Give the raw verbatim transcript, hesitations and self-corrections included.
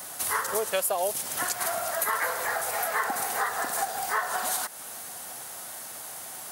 Gut, hörst du auf?